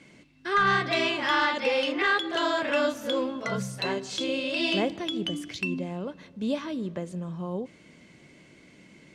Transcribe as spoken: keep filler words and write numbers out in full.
Hádej, hádej, na to rozum postačí. Létají bez křídel, běhají bez nohou,